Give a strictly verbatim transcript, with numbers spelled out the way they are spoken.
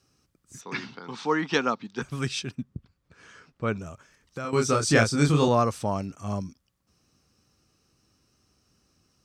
Sleeping. Before you get up, you definitely shouldn't. But no, that was us. Yeah, so this was a lot of fun. Um,